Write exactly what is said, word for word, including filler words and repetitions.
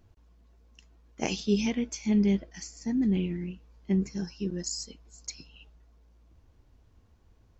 that he had attended a seminary until he was sixteen.